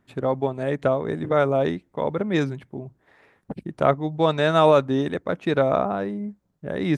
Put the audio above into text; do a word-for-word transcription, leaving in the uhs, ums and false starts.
tirar o boné e tal, ele vai lá e cobra mesmo, tipo, e tá com o boné na aula dele é pra tirar e é isso.